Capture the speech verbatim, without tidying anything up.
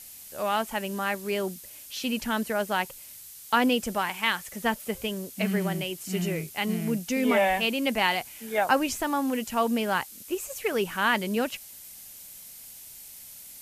or I was having my real shitty times where I was like, I need to buy a house because that's the thing everyone mm, needs to mm, do, and mm, would do yeah. my head in about it. Yep. I wish someone would have told me, like, this is really hard and you're